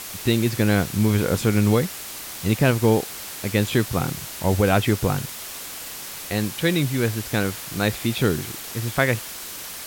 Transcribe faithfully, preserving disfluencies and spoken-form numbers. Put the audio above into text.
thing is gonna move a certain way, and you kind of go against your plan or without your plan. And TradingView has this kind of nice feature. It's in fact